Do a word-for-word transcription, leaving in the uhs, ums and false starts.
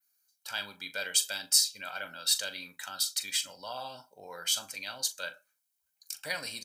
time would be better spent, you know, I don't know, studying constitutional law or something else. But apparently he